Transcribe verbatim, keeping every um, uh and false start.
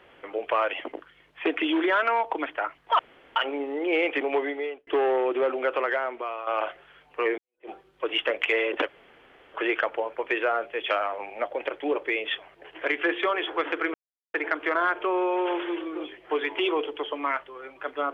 Buon pari. Senti, Giuliano come sta? Ah, niente, in un movimento dove ha allungato la gamba, probabilmente un po' di stanchezza, così il campo un po' pesante, c'ha una contrattura penso. Riflessioni su queste prime di campionato? Positivo tutto sommato, è un campionato